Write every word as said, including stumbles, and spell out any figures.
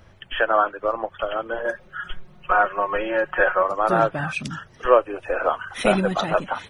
شنوندگان محترم برنامه تهران من از رادیو تهران. خیلی متشکرم.